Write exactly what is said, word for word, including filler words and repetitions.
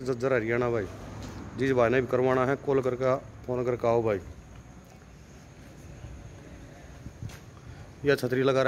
जज्जर हरियाणा भाई, जिस भाई ने भी करवाना है कॉल करके फोन करके आओ भाई। यह छतरी लगा